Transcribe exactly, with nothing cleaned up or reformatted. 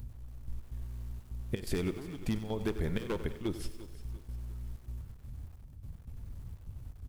Es el último de Penélope Cruz.